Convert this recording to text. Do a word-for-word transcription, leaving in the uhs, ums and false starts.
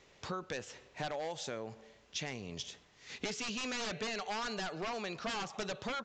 purpose had also changed. You see, he may have been on that Roman cross, but the purpose